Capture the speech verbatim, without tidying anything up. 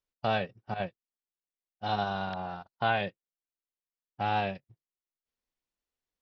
はい、はい。ああ、はい、はい。